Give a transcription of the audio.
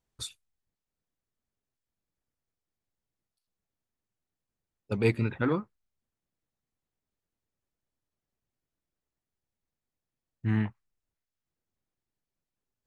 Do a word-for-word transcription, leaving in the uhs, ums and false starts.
طب ايه كانت حلوه؟ امم.